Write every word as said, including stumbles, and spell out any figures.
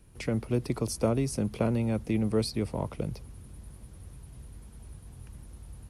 in Political Studies and Planning at the University of Auckland.